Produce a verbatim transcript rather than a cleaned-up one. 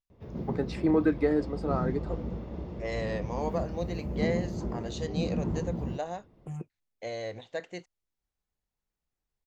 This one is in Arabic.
ما كانش في موديل جاهز مثلا على جيت هاب؟ آه ما هو بقى الموديل الجاهز علشان يقرا الداتا كلها، آه محتاج تت...